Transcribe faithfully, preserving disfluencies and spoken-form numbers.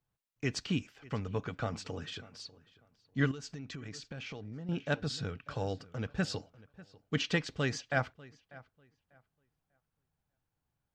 It's Keith from the Book of Constellations. You're listening to a special mini episode called An Epistle, which takes place after